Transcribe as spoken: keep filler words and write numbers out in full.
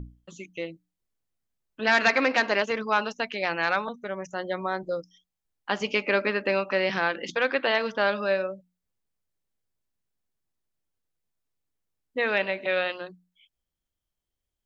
Así que la verdad que me encantaría seguir jugando hasta que ganáramos, pero me están llamando. Así que creo que te tengo que dejar. Espero que te haya gustado el juego. Qué bueno, qué bueno.